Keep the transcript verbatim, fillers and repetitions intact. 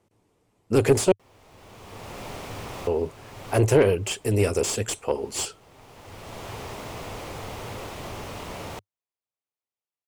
the Conservative poll, and third in the other six polls.